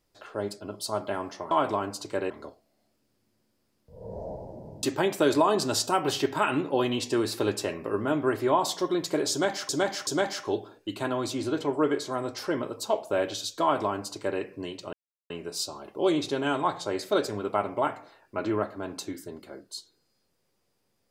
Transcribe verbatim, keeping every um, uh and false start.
create an upside down triangle. Side lines to get it angle. To paint those lines and establish your pattern, all you need to do is fill it in. But remember, if you are struggling to get it symmetric, symmetric, symmetrical, you can always use the little rivets around the trim at the top there, just as guidelines to get it neat on either side. But all you need to do now, like I say, is fill it in with a bad and black, and I do recommend two thin coats.